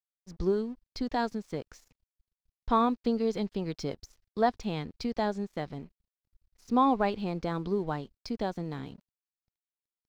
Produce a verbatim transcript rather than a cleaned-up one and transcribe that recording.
Blue, two thousand six. Palm, Fingers and Fingertips, Left Hand, two thousand seven. Small Right Hand Down Blue White, two thousand nine.